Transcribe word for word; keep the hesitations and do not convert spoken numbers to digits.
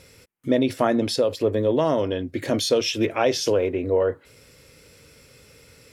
many find themselves living alone and become socially isolating or